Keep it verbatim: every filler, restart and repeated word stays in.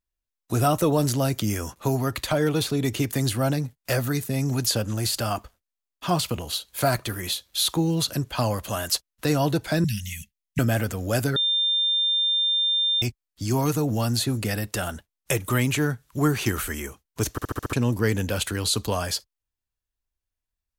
Without the ones like you, who work tirelessly to keep things running, everything would suddenly stop. Hospitals, factories, schools, and power plants, they all depend on you. No matter the weather, you're the ones who get it done. At Grainger, we're here for you with professional-grade industrial supplies.